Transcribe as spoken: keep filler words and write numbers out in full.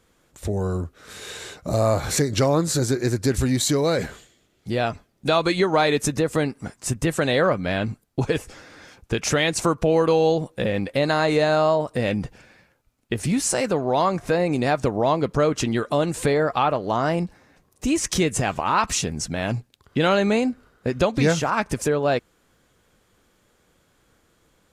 for uh, Saint John's as it, as it did for U C L A. Yeah. No, but you're right. It's a different it's a different era, man, with the transfer portal and N I L. And if you say the wrong thing and you have the wrong approach and you're unfair, out of line, these kids have options, man. You know what I mean? Don't be yeah. shocked if they're like,